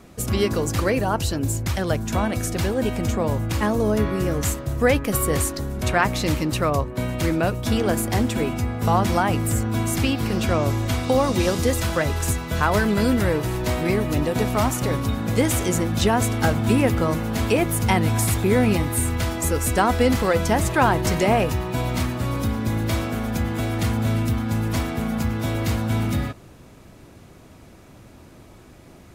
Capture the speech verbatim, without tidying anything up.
This vehicle's great options: electronic stability control, alloy wheels, brake assist, traction control, remote keyless entry, fog lights, speed control, four-wheel disc brakes, power moonroof, rear window defroster. This isn't just a vehicle, it's an experience. So stop in for a test drive today.